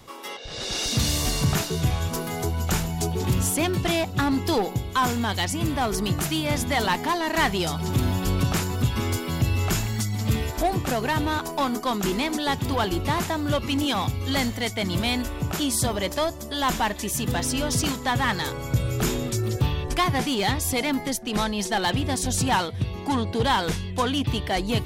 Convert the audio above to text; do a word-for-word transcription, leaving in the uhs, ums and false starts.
Sempre amb tu, al magazín dels migdies de la Cala Ràdio. Un programa on combinem l'actualitat amb l'opinió, l'entreteniment i, sobretot, la participació ciutadana. Cada dia serem testimonis de la vida social, cultural, política i econòmica